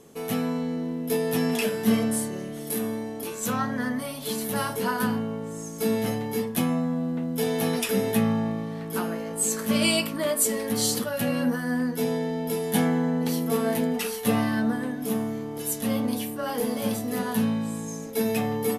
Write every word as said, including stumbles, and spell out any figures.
damit ich die Sonne nicht verpasse. Aber jetzt regnet in Strömen, ich wollte mich wärmen, jetzt bin ich völlig nass.